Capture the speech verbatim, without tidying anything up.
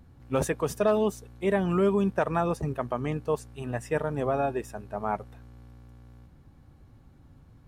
Los secuestrados eran luego internados en campamentos en la Sierra Nevada de Santa Marta.